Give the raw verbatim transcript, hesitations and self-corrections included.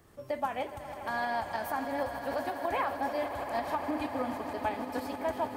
করতে পারেন, সানজিনে যোগাযোগ করে আপনাদের স্বপ্নটি পূরণ করতে পারেন, উচ্চশিক্ষার স্বপ্ন